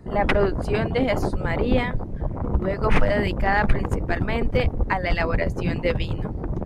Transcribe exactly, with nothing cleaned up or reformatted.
La producción de Jesús María luego fue dedicada principalmente a la elaboración de vino.